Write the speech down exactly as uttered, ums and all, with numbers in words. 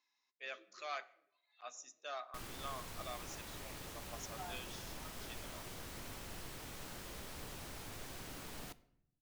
Père Trac assista en Milan à la réception des ambassadeurs en général.